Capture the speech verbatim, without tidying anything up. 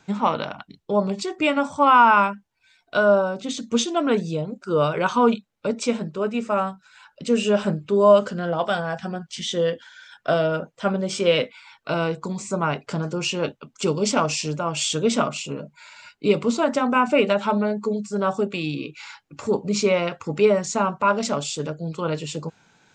挺好的。我们这边的话，呃，就是不是那么的严格，然后而且很多地方就是很多可能老板啊，他们其实，呃，他们那些呃公司嘛，可能都是九个小时到十个小时，也不算加班费，但他们工资呢会比普那些普遍上八个小时的工作的就是工。